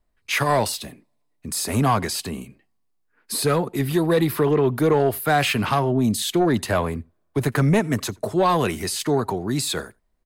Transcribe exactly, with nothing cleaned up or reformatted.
Charleston, and Saint Augustine. So, if you're ready for a little good old-fashioned Halloween storytelling with a commitment to quality historical research,